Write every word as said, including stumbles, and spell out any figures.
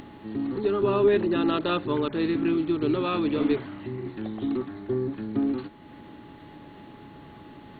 You know about it, Janata from a twenty three to know about your